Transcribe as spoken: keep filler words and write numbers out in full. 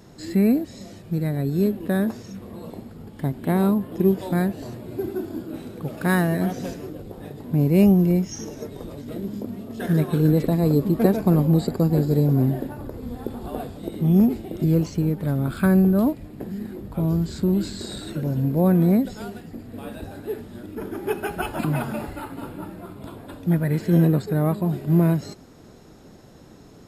Entonces, mira, galletas, cacao, trufas, cocadas, merengues. Mira qué lindas estas galletitas con los músicos de Bremen. ¿Mm? Y él sigue trabajando con sus bombones. Me parece uno de los trabajos más